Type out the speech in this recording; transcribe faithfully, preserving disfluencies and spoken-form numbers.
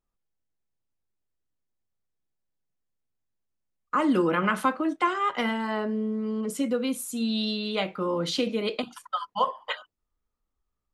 Allora, una facoltà, ehm, se dovessi, ecco, scegliere ex novo